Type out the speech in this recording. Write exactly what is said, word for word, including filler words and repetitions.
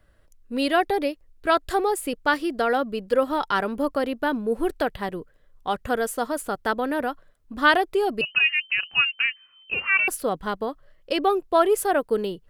ମିରଟରେ ପ୍ରଥମ ସିପାହୀ ଦଳ ବିଦ୍ରୋହ ଆରମ୍ଭ କରିବା ମୁହୂର୍ତ୍ତଠାରୁ ଅଠରଶହ ସତାବନର ଭାରତୀୟ ସ୍ୱଭାବ ଏବଂ ପରିସରକୁ ନେଇ